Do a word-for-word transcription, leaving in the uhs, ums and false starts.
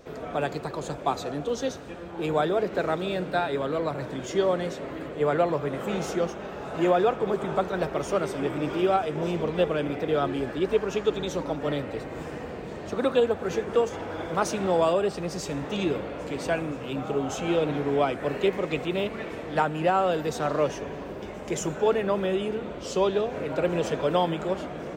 para que estas cosas pasen. Entonces, evaluar esta herramienta, evaluar las restricciones, evaluar los beneficios y evaluar cómo esto impacta en las personas, en definitiva, es muy importante para el Ministerio de Ambiente. Y este proyecto tiene esos componentes. Yo creo que es de los proyectos más innovadores en ese sentido que se han introducido en el Uruguay. ¿Por qué? Porque tiene la mirada del desarrollo, que supone no medir solo en términos económicos,